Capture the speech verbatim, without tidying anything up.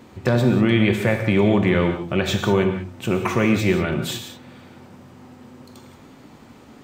It doesn't really affect the audio unless you go in sort of crazy amounts.